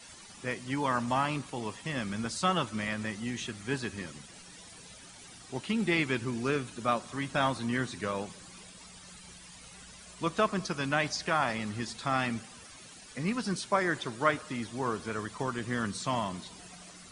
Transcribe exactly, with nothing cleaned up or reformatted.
that you are mindful of him, and the Son of Man, that you should visit him. Well, King David, who lived about three thousand years ago, looked up into the night sky in his time, and he was inspired to write these words that are recorded here in Psalms.